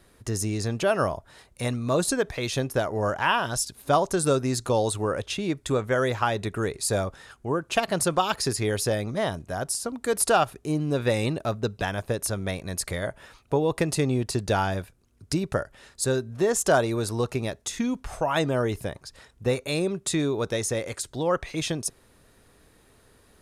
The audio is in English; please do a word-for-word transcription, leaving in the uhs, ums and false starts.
disease in general. And most of the patients that were asked felt as though these goals were achieved to a very high degree. So we're checking some boxes here saying, man, that's some good stuff in the vein of the benefits of maintenance care, but we'll continue to dive deeper. So this study was looking at two primary things. They aimed to, what they say, explore patients'